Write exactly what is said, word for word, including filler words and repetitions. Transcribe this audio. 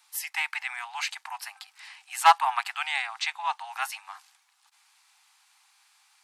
Сите епидемиолошки проценки и затоа Македонија ја очекува долга зима.